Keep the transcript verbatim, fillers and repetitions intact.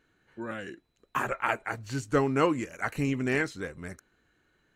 Right. I, I, I just don't know yet. I can't even answer that, man.